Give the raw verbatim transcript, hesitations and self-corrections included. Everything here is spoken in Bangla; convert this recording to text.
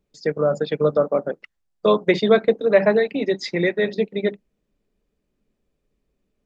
যেগুলো আছে সেগুলো দরকার হয়। তো বেশিরভাগ ক্ষেত্রে দেখা যায় কি যে ছেলেদের যে ক্রিকেট